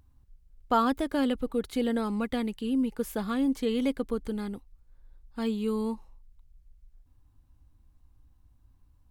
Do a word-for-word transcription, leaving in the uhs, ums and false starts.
పాతకాలపు కుర్చీలను అమ్మటానికి మీకు సహాయం చేయలేకపోతున్నాను, అయ్యో.